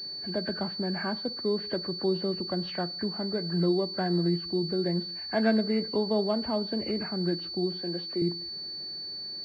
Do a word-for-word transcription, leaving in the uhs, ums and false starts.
that the government has approved a proposal to construct two hundred lower primary school buildings and renovate over one thousand eight hundred schools in the state.